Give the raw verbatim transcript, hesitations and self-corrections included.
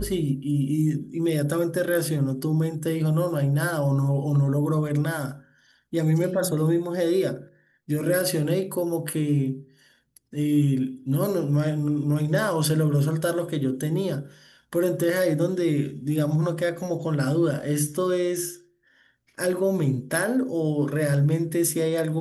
y, y- y inmediatamente reaccionó tu mente y dijo, no, no hay nada o no, o no logro ver nada. Y a mí me Sí, pasó lo mismo ese día. Yo reaccioné y como que y no, no, no hay, no hay nada, o se logró soltar lo que yo tenía. Pero entonces ahí es donde, digamos, uno queda como con la duda, ¿esto es algo mental o realmente si hay algo